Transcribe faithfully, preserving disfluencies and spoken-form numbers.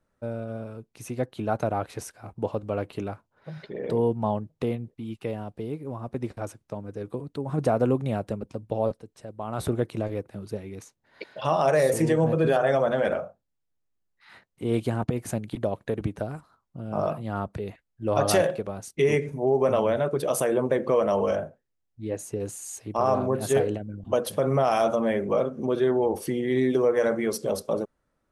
किसी का किला था, राक्षस का बहुत बड़ा किला। ओके। तो माउंटेन पीक है यहाँ पे एक, वहाँ पे दिखा सकता हूँ मैं तेरे को। तो वहाँ ज़्यादा लोग नहीं आते, मतलब बहुत अच्छा है, बाणासुर का किला कहते हैं उसे, आई गेस। हाँ, अरे ऐसी सो जगहों मैं पे तो तुझे जाने का मन है मेरा। एक यहाँ पे एक सन की डॉक्टर भी था, अ, हाँ। यहाँ पे लोहा अच्छा, घाट के पास तो। एक वो बना हुआ है हम्म। ना, कुछ असाइलम टाइप का बना हुआ है। यस यस, सही हाँ, पकड़ा आपने, मुझे असाइलम है वहाँ पे। बचपन में आया था मैं एक बार, मुझे वो फील्ड वगैरह भी उसके आसपास है।